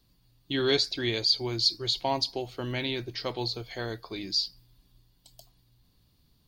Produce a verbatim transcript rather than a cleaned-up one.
Eurystheus was responsible for many of the troubles of Heracles.